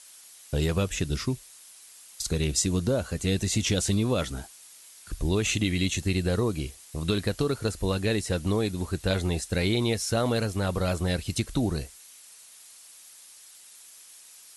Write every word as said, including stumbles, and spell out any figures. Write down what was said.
А я вообще дышу? Скорее всего, да, хотя это сейчас и не важно. К площади вели четыре дороги, вдоль которых располагались одно- и двухэтажные строения самой разнообразной архитектуры.